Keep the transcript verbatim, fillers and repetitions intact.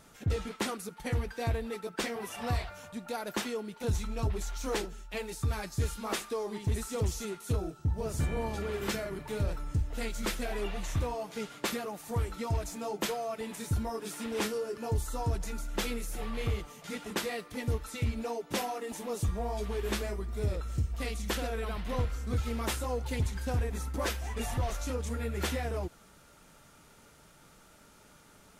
It becomes apparent that a nigga parents lack. You gotta feel me cause you know it's true. And it's not just my story, it's your shit too. What's wrong with America? Can't you tell that we starving? Ghetto front yards, no gardens. It's murders in the hood, no sergeants. Innocent men get the death penalty, no pardons. What's wrong with America? Can't you tell that I'm broke? Look in my soul, can't you tell that it's broke? It's lost children in the ghetto.